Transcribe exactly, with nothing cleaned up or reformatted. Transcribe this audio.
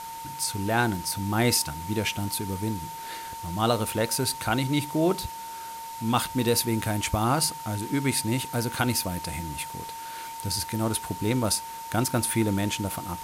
zu lernen, zu meistern, Widerstand zu überwinden. Normaler Reflex ist, kann ich nicht gut, macht mir deswegen keinen Spaß, also übe ich es nicht, also kann ich es weiterhin nicht gut. Das ist genau das Problem, was ganz, ganz viele Menschen davon abhält.